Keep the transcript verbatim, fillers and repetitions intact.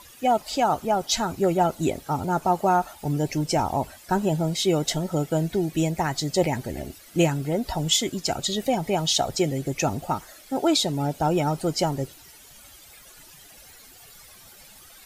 要跳要唱又要演啊。那包括我们的主角哦，冈田亨是由成河跟渡边大志这两个人两人同饰一角，这是非常非常少见的一个状况。那为什么导演要做这样的